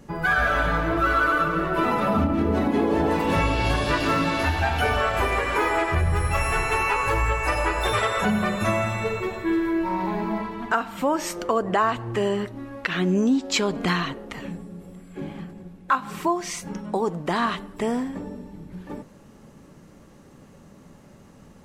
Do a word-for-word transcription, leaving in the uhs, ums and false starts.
A fost odată ca niciodată. A fost odată